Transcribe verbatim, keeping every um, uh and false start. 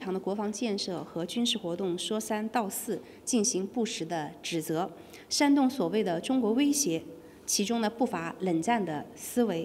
常的国防建设和军事活动说三道四，进行不实的指责，煽动所谓的中国威胁，其中呢不乏冷战的思维。